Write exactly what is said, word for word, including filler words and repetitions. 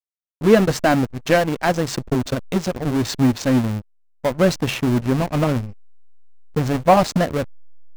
We understand that the journey as a supporter isn't always smooth sailing, but rest assured you're not alone. There's a vast network